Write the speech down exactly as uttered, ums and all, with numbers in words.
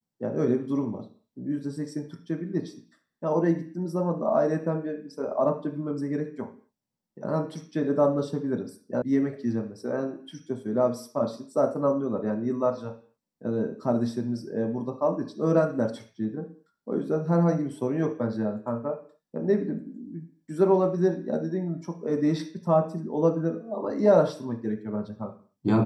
Yani öyle bir durum var. yüzde sekseni Türkçe bildiği için. Ya oraya gittiğimiz zaman da ayrıyeten bir mesela Arapça bilmemize gerek yok. Yani hem Türkçeyle de anlaşabiliriz. Yani bir yemek yiyeceğim mesela. Yani Türkçe söyle abi sipariş et. Zaten anlıyorlar. Yani yıllarca yani kardeşlerimiz e, burada kaldığı için öğrendiler Türkçeyi de. O yüzden herhangi bir sorun yok bence yani kanka. Yani ne bileyim güzel olabilir. Ya dediğim gibi çok e, değişik bir tatil olabilir ama iyi araştırmak gerekiyor bence kanka. Ya